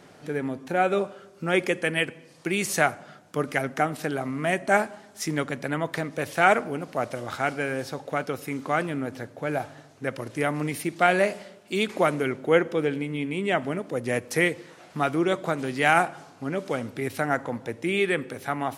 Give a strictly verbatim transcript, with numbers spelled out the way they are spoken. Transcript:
demostrado, no hay que tener prisa porque alcancen las metas, sino que tenemos que empezar, bueno, pues a trabajar desde esos cuatro o cinco años en nuestras escuelas deportivas municipales, y cuando el cuerpo del niño y niña, bueno, pues ya esté maduro, es cuando ya, bueno, pues empiezan a competir, empezamos a